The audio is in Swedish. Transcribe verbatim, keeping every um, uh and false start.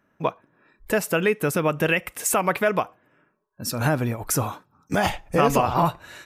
Bara, testade lite och så bara direkt samma kväll bara, en sån här vill jag också ha. Nej, är det så? Bara,